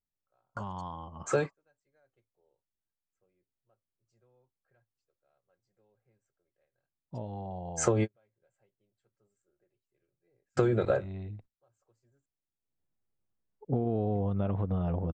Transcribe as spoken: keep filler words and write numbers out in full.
ああ。そういう人たちが結構そういう、まあ、自動クラッチとか、まあ、自動変速みたいなそういうバイクが最近ちょっとずつ出てきてるんで、そういうのが、えー、まあ、少しずつおー、なるほどなるほ